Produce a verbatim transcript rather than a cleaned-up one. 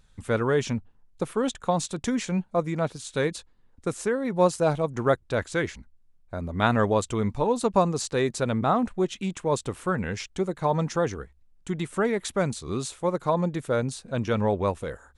Federation, the first Constitution of the United States, the theory was that of direct taxation, and the manner was to impose upon the states an amount which each was to furnish to the common treasury, to defray expenses for the common defense and general welfare.